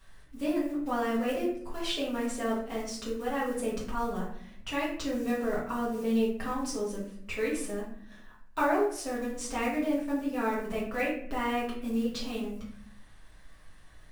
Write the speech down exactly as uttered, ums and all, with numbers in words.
Then, while I waited, questioning myself as to what I would say to Paula, trying to remember all the many counsels of Teresa, our old servant staggered in from the yard with a great bag in each hand.